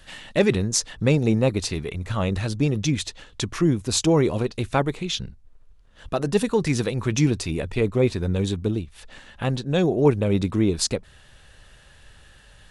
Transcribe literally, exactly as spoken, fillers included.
Evidence, mainly negative in kind, has been adduced to prove the story of it a fabrication. But the difficulties of incredulity appear greater than those of belief, and no ordinary degree of skepticism